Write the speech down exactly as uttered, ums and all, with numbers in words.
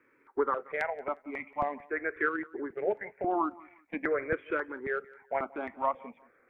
with our panel of F D H Lounge dignitaries. But we've been looking forward to doing this segment here. I want to thank Russ and